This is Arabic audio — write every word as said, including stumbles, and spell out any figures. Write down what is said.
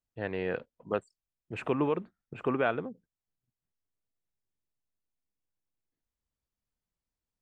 يعني بس مش كله برضه، مش كله بيعلمك.